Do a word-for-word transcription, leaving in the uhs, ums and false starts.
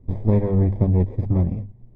later refunded his money.